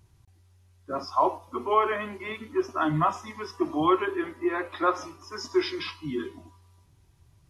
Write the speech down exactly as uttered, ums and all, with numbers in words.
Das Hauptgebäude hingegen ist ein massives Gebäude im eher klassizistischen Stil.